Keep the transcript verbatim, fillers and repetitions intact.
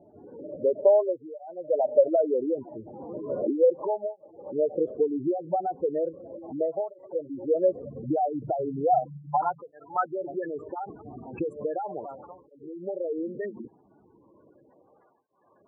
de todos los ciudadanos de la Perla de Oriente y ver cómo nuestros policías van a tener mejores condiciones de habitabilidad, van a tener mayor bienestar que esperamos. El mismo Redinde